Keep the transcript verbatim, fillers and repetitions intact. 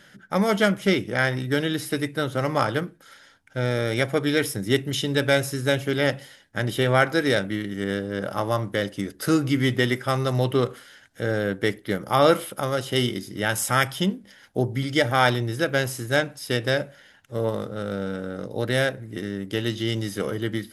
Ama hocam şey yani gönül istedikten sonra malum e, yapabilirsiniz. yetmişinde ben sizden şöyle hani şey vardır ya bir e, avam belki tığ gibi delikanlı modu e, bekliyorum. Ağır ama şey yani sakin o bilgi halinizle ben sizden şeyde o e, oraya e, geleceğinizi öyle bir